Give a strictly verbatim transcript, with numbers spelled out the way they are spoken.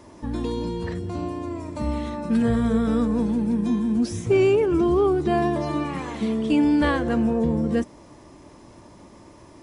Não se iluda que nada muda.